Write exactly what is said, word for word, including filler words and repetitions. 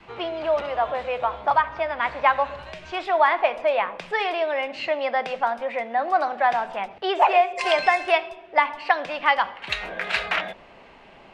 冰又绿的灰飞霜。走吧，现在拿去加工。其实玩翡翠呀，最令人痴迷的地方就是能不能赚到钱，一千变三千。来，上机开港。